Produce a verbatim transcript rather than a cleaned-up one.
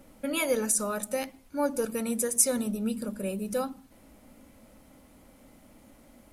Ironia della sorte, molte organizzazioni di microcredito